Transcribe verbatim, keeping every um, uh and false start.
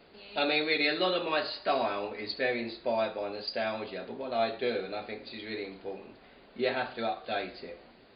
I mean, really, a lot of my style is very inspired by nostalgia, but what I do, and I think this is really important, you have to update it.